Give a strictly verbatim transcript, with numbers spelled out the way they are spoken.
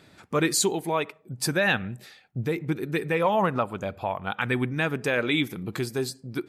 But it's sort of like, to them, they but they are in love with their partner and they would never dare leave them because there's the,